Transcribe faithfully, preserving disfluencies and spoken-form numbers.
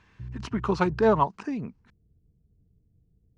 It's because I dare not think.